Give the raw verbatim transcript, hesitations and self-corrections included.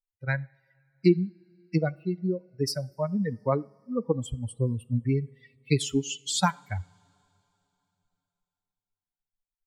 traen el Evangelio de San Juan, en el cual lo conocemos todos muy bien. Jesús saca